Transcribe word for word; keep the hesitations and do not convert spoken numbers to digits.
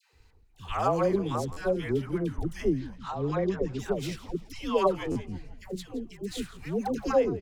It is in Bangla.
ভাড়া বাড়ির মাঝখানে বেডরুমে ঢুকতেই আলমারিটা দেখে আমি সত্যিই অবাক হয়েছি। একজন এতে শুয়েও পড়তে পারে?